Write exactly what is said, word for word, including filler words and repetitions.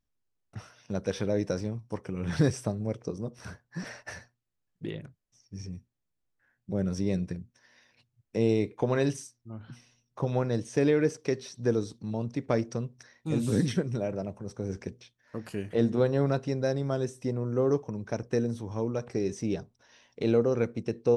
La tercera habitación, porque los leones están muertos, ¿no? Bien. Sí, sí. Bueno, siguiente. Eh, como en el, s- Ah. como en el célebre sketch de los Monty Python, el Mm, dueño, la verdad no conozco ese sketch. ok. El dueño de una tienda de animales tiene un loro con un cartel en su jaula que decía, el loro repite todo